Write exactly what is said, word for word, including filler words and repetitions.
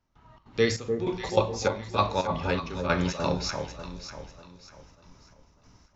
There is a food court selling Bak Kwa behind Giovanni's house.